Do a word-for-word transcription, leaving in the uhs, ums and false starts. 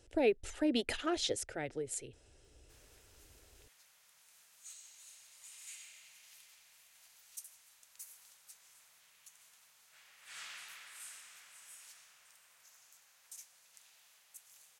Pray, pray be cautious, cried Lucy.